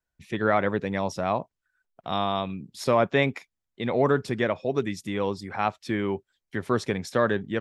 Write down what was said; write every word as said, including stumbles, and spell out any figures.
figure out everything else out. Um, so I think in order to get a hold of these deals, you have to, if you're first getting started, you